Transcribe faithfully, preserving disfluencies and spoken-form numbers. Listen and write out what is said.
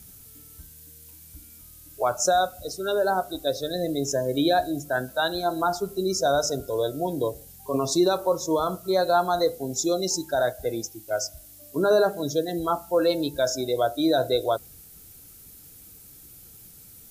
WhatsApp es una de las aplicaciones de mensajería instantánea más utilizadas en todo el mundo, conocida por su amplia gama de funciones y características. Una de las funciones más polémicas y debatidas de WhatsApp